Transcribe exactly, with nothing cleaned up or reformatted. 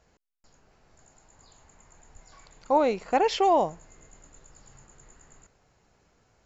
ой хорошо